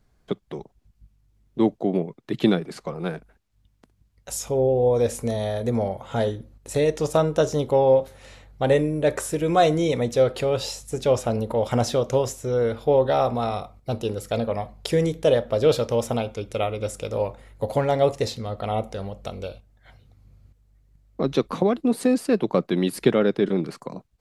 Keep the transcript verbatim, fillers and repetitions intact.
ちょっとどうこうもできないですからね。そうですね。でも、はい。生徒さんたちにこう、まあ、連絡する前に、まあ、一応教室長さんにこう話を通す方が、まあ、なんていうんですかね、この、急に言ったらやっぱ上司を通さないと言ったらあれですけど、こう混乱が起きてしまうかなって思ったんで、あ、じゃあ代わりの先生とかって見つけられてるんですか？